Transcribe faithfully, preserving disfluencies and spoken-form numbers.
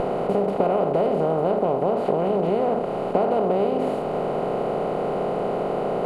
Tem que esperar dez anos, né? Para avançar hoje em dia, cada mês